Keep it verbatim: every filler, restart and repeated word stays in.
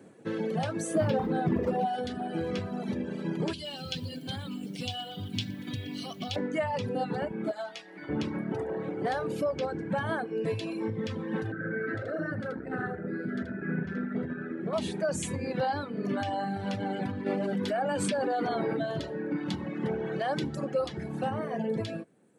Nem szerelem kell, ugye, hogy nem kell. Ha adják, nevettel, nem fogod bánni. Jöhet akármi, most a szívemmel, tele szerelemmel, nem tudok várni.